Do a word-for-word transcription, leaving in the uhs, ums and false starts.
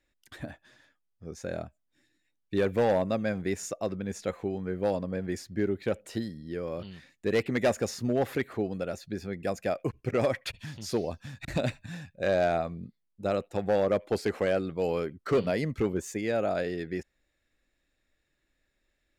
vad ska jag säga, vi är vana med en viss administration, vi är vana med en viss byråkrati och mm. det räcker med ganska små friktioner där så blir det ganska upprört mm. så. eh, där att ta vara på sig själv och kunna improvisera i viss